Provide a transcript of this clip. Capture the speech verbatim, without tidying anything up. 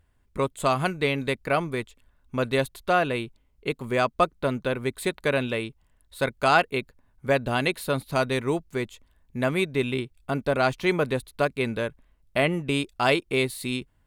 ਪ੍ਰੋਤਸਾਹਨ ਦੇਣ ਦੇ ਕ੍ਰਮ ਵਿੱਚ ਮਧਿਅਸਥਤਾ ਲਈ ਇੱਕ ਵਿਆਪਕ ਤੰਤਰ ਵਿਕਸਿਤ ਕਰਨ ਲਈ, ਸਰਕਾਰ ਇੱਕ ਵੈਧਾਨਿਕ ਸੰਸਥਾ ਦੇ ਰੂਪ ਵਿੱਚ ਨਵੀਂ ਦਿੱਲੀ ਅੰਤਰਰਾਸ਼ਟਰੀ ਮਧਿਅਸਥਤਾ ਕੇਂਦਰ N D I A C